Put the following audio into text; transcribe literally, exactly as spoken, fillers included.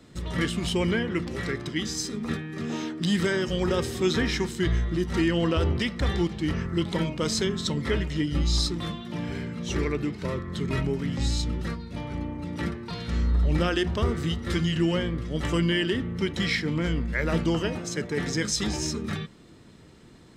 Mais sous son aile protectrice, l'hiver on la faisait chauffer, l'été on la décapotait, le temps passait sans qu'elle vieillisse sur la deux pattes de Maurice. On n'allait pas vite ni loin, on prenait les petits chemins, elle adorait cet exercice.